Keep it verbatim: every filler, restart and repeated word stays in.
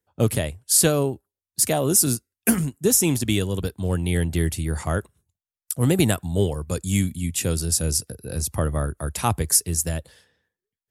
Okay, so Scala, this is this seems to be a little bit more near and dear to your heart, or maybe not more, but you you chose this as as part of our, our topics, is that